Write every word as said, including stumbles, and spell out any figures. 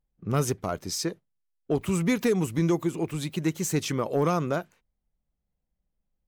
Nazi Partisi otuz bir Temmuz bin dokuz yüz otuz iki'deki seçime oranla